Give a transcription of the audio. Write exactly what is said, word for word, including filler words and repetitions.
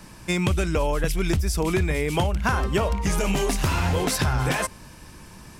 name of the Lord as we lift His holy name on high. Yo, He's the Most High. Most High. That's